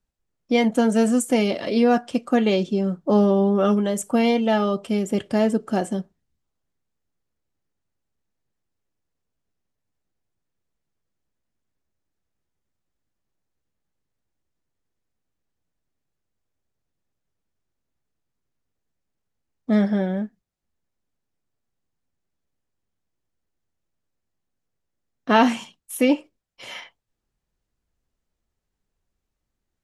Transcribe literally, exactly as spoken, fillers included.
Y entonces usted iba a qué colegio o a una escuela o qué cerca de su casa. Ajá. Ay, sí.